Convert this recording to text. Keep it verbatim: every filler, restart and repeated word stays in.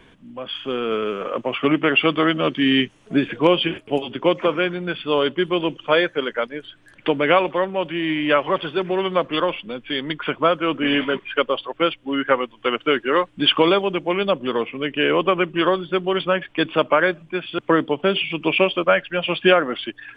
μας ε, απασχολεί περισσότερο είναι ότι δυστυχώς η αποδοτικότητα δεν είναι στο επίπεδο που θα ήθελε κανείς. Το μεγάλο πρόβλημα ότι οι αγρότες δεν μπορούν να πληρώσουν. Έτσι. Μην ξεχνάτε ότι με τις καταστροφές που είχαμε το τελευταίο καιρό δυσκολεύονται πολύ να πληρώσουν και όταν δεν πληρώνεις δεν μπορείς να έχεις και τις απαραίτητες προϋποθέσεις ούτως ώστε να έχεις μια σωστή άρνηση.